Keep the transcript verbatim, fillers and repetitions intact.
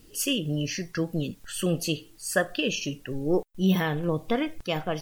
सी निशु टुकनिन सुंगची सबके शुतु यहाँ लोटर क्या कर